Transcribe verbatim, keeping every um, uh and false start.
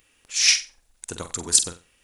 "Shh," the doctor whispered.